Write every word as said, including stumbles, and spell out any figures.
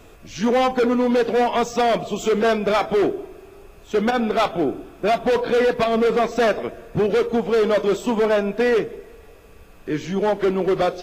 Jurons que nous nous mettrons ensemble sous ce même drapeau, ce même drapeau, drapeau créé par nos ancêtres pour recouvrer notre souveraineté, et jurons que nous rebâtirons